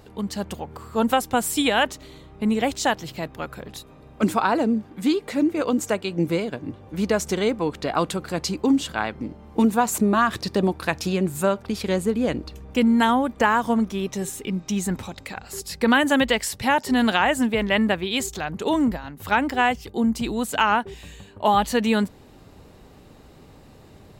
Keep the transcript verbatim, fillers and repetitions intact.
unter Druck? Und was passiert, wenn die Rechtsstaatlichkeit bröckelt? Und vor allem, wie können wir uns dagegen wehren? Wie das Drehbuch der Autokratie umschreiben? Und was macht Demokratien wirklich resilient? Genau darum geht es in diesem Podcast. Gemeinsam mit Expertinnen reisen wir in Länder wie Estland, Ungarn, Frankreich und die U S A. Orte, die uns